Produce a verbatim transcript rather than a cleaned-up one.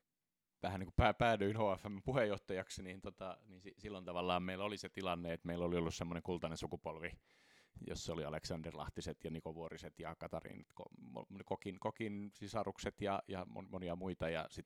vähän niin kuin päädyin H F M puheenjohtajaksi, niin, tota, niin silloin tavallaan meillä oli se tilanne, että meillä oli ollut semmoinen kultainen sukupolvi, jossa oli Aleksander Lahtiset ja Niko Vuoriset ja Katarin Kokin, Kokin sisarukset ja, ja monia muita, ja sitten